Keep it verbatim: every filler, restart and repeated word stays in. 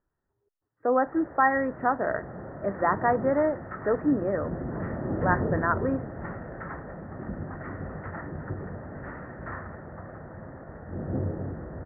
So let's inspire each other. If that guy did it, so can you. Last but not least,